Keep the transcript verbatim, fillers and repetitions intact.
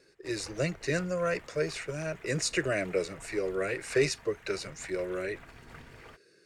Is LinkedIn the right place for that? Instagram doesn't feel right. Facebook doesn't feel right.